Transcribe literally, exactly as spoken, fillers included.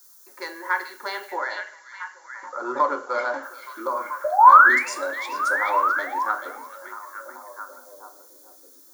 And how did you plan for it? A lot of, uh, lot of uh, research into how I was making it happen.